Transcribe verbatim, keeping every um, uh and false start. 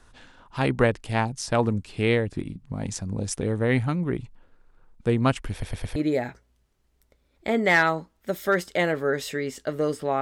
High-bred cats seldom care to eat mice unless they are very hungry. They much prefer media. And now, the first anniversaries of those laws.